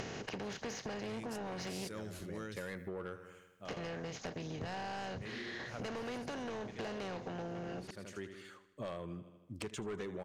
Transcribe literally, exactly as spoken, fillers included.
que busques más bien como seguir tener estabilidad. De momento no planeo como un um, get to where they want.